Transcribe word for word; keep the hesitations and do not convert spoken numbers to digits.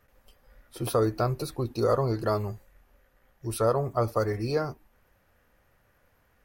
Sus habitantes cultivaron el grano, usaron alfarería